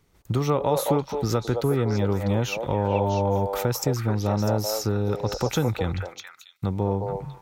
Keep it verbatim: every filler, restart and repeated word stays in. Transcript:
Dużo osób zapytuje mnie również o kwestie związane z odpoczynkiem, no bo